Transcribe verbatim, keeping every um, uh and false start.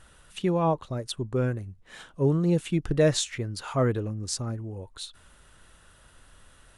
Few arc lights were burning. Only a few pedestrians hurried along the sidewalks.